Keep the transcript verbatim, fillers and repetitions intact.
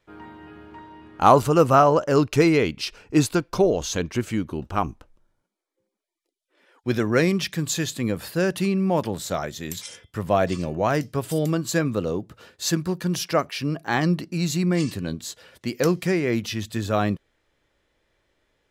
Alfa Laval L K H is the core centrifugal pump. With a range consisting of thirteen model sizes, providing a wide performance envelope, simple construction and easy maintenance, the L K H is designed